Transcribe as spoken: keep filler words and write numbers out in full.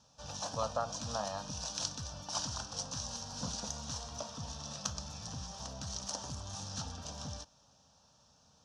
buatan Cina ya.